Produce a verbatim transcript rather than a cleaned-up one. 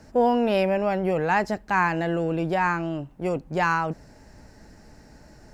พรุ่งนี้เป็นวันหยุดราชการนะรู้หรือยังหยุดยาว